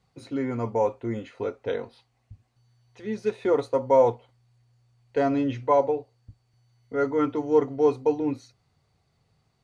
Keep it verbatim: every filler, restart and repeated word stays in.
leaving about two inch flat tails. Twist the first about ten inch bubble. We are going to work both balloons